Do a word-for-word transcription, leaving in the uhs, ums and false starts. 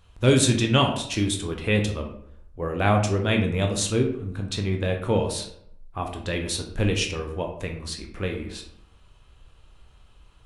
Those who did not choose to adhere to them were allowed to remain in the other sloop and continue their course, after Davis had pillaged her of what things he pleased.